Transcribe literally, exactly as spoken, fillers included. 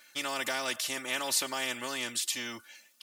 on a guy like him and also Mayan Williams to